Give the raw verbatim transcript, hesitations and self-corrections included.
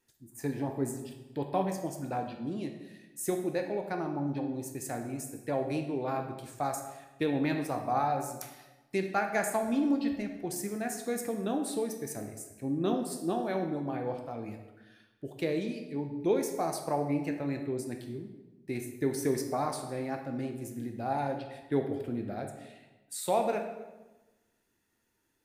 seja uma coisa de total responsabilidade minha, se eu puder colocar na mão de algum especialista, ter alguém do lado que faz pelo menos a base, tentar gastar o mínimo de tempo possível nessas coisas que eu não sou especialista, que eu não, não é o meu maior talento. Porque aí eu dou espaço para alguém que é talentoso naquilo, ter, ter o seu espaço, ganhar também visibilidade, ter oportunidades. Sobra